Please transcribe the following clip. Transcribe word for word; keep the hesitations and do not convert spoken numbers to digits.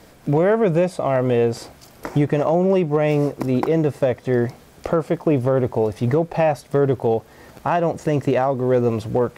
wherever this arm is, you can only bring the end effector perfectly vertical. If you go past vertical, I don't think the algorithms work